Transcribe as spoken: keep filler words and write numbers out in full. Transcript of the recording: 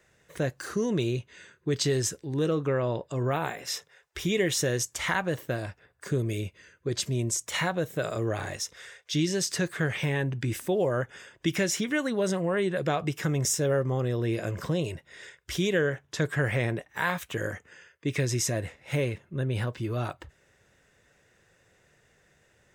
Kumi, which is little girl, arise. Peter says Tabitha Kumi, which means Tabitha, arise. Jesus took her hand before because he really wasn't worried about becoming ceremonially unclean. Peter took her hand after because he said, hey, let me help you up.